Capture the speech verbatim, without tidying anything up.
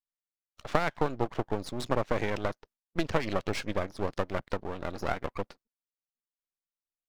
A fákon, bokrokon zúzmara fehér lett, mintha illatos virágzóatag lepte volna el az ágakat.